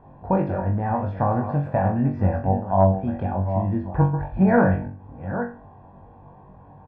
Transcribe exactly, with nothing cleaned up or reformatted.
quasar. And now astronomers have found an example of a galaxy that is preparing. Eric?